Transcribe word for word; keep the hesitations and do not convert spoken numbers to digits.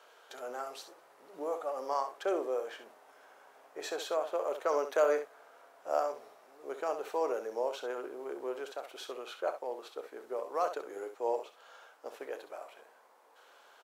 to announce work on a Mark two version. He says, so I thought I'd come and tell you, um, we can't afford it anymore, so we'll just have to sort of scrap all the stuff you've got, write up your reports and forget about it.